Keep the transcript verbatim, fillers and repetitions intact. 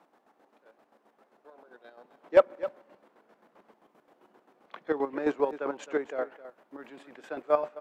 Yep, yep. Here we may as well demonstrate our emergency descent valve.